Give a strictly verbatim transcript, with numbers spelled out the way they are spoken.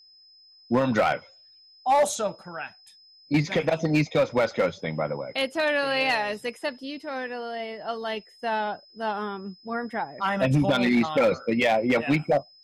Worm Drive. Also correct. East Co- that's an East Coast, West Coast thing, by the way. It totally it is. is, except you totally uh, like the the um Worm Drive. I'm a and he's on the East Coast, but yeah, yeah, yeah. we got